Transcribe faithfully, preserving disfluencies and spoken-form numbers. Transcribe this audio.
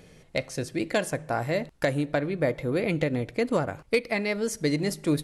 Access भी कर सकता है कहीं पर भी बैठे हुए इंटरनेट के द्वारा। It enables business to